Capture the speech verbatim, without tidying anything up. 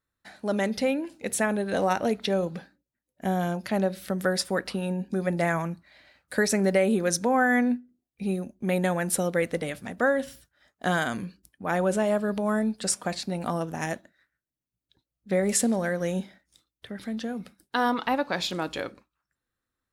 lamenting. It sounded a lot like Job, uh, kind of from verse fourteen, moving down. Cursing the day he was born. He may no one celebrate the day of my birth. Um, why was I ever born? Just questioning all of that. Very similarly to our friend Job. Um, I have a question about Job.